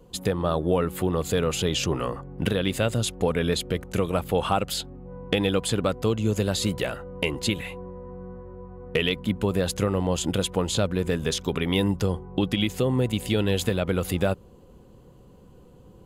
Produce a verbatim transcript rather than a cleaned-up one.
Sistema Wolf uno cero seis uno, realizadas por el espectrógrafo HARPS en el Observatorio de la Silla, en Chile. El equipo de astrónomos responsable del descubrimiento utilizó mediciones de la velocidad